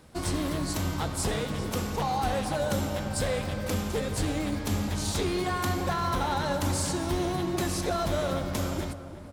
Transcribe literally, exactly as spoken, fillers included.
I take the poison, take the pity. She and I will soon discover